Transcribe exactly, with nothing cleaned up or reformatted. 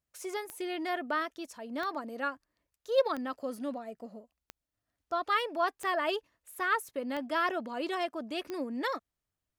Oxygen cylinder बाँकी छैन भनेर के भन्न खोज्नुभएको हो? तपाईँ बच्चालाई सास फेर्न गाह्रो भइरहेको देख्नुहुन्न?